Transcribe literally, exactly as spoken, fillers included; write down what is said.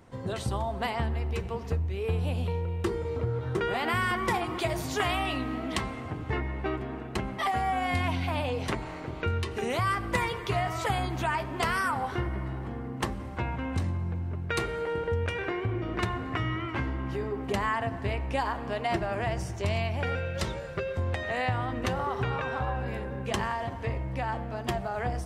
There's so many people to be, and I think it's strange. Hey, hey, I think it's strange right now. You gotta pick up an every stitch. Oh no, you gotta pick up an every